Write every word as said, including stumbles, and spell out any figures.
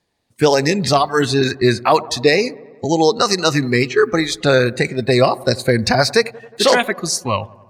Filling in, Zombers is, is out today. A little, nothing nothing major, but he's uh, taking the day off. That's fantastic. The so, traffic was slow.